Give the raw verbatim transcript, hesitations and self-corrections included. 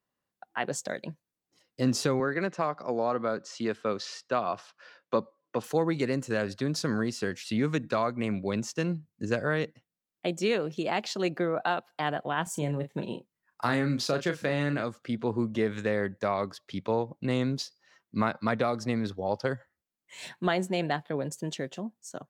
I was starting. And so we're going to talk a lot about C F O stuff, but before we get into that, I was doing some research. So you have a dog named Winston, is that right? I do. He actually grew up at Atlassian with me. I am such a fan of people who give their dogs people names. My my dog's name is Walter. Mine's named after Winston Churchill. So